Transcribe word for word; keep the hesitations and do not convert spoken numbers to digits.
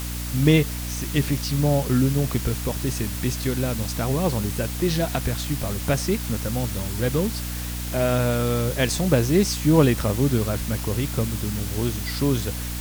mais c'est effectivement le nom que peuvent porter ces bestioles-là dans Star Wars. On les a déjà aperçues par le passé, notamment dans Rebels. Euh, elles sont basées sur les travaux de Ralph McQuarrie, comme de nombreuses choses